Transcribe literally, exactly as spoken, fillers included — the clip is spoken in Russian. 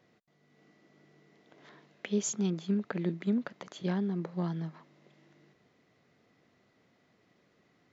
песня димка любимка татьяна буланова